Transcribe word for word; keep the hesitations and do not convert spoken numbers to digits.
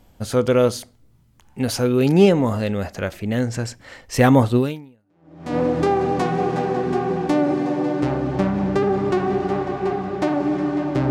nosotros nos adueñemos de nuestras finanzas, seamos dueños.